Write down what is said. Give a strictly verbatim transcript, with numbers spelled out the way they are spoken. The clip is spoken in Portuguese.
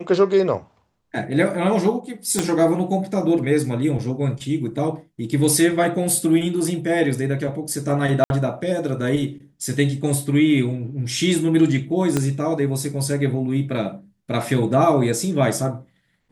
Nunca joguei, não. É, ele é, é um jogo que você jogava no computador mesmo ali, um jogo antigo e tal, e que você vai construindo os impérios. Daí daqui a pouco você está na Idade da Pedra, daí você tem que construir um, um X número de coisas e tal, daí você consegue evoluir para para feudal e assim vai, sabe?